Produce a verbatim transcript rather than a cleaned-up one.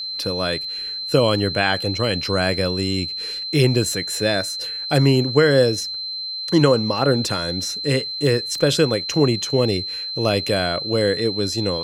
to like throw on your back and try and drag a league into success. I mean, whereas, you know, in modern times, it, it especially in like twenty twenty, like uh, where it was, you know,